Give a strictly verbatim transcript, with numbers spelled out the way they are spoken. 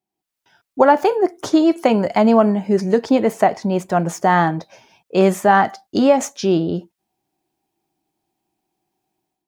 Well, I think the key thing that anyone who's looking at this sector needs to understand is that E S G